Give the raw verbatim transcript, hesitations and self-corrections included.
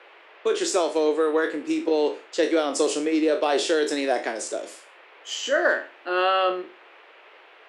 put yourself over. Where can people check you out on social media, buy shirts, any of that kind of stuff? Sure. Um,